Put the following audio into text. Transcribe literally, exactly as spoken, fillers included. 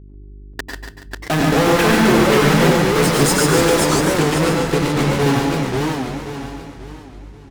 An alternative is discovered.